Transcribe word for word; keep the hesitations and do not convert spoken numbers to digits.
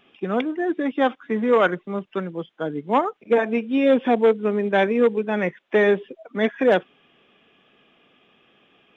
κοινότητες έχει αυξηθεί ο αριθμός των υποσκατοικών. Οι κατοικίες από εβδομήντα δύο που ήταν εχθές μέχρι